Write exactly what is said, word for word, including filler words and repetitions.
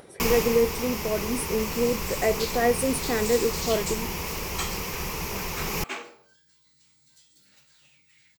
Regulatory bodies include the Advertising Standard Authority,